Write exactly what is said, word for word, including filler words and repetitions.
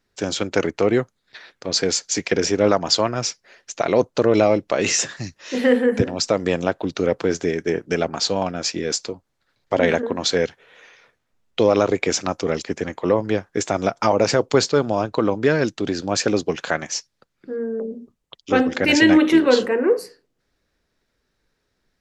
extenso en territorio. Entonces, si quieres ir al Amazonas, está al otro lado del país. Tenemos también la cultura pues de, de- del Amazonas y esto para ir a Ujú. conocer toda la riqueza natural que tiene Colombia. Están la- ahora se ha puesto de moda en Colombia el turismo hacia los volcanes, Mm. los ¿Cuán- volcanes ¿Tienen muchos inactivos. volcanes?